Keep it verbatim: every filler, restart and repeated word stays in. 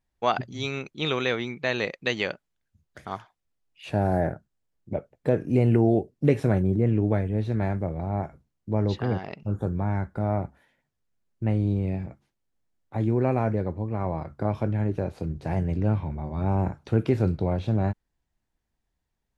ว่ายิ่งยิ่งรู้เร็วยิ่งได้เลยได้เยอะเนาะใช่แบบก็เรียนรู้เด็กสมัยนี้เรียนรู้ไวด้วยใช่ไหมแบบว่าวาโลก็ใช่แบบคนส่วนมากก็ในอายุราวๆเดียวกับพวกเราอ่ะก็ค่อนข้างที่จะสนใจในเรื่องของแบบว่าธุรกิจส่วนตัวใช่ไหม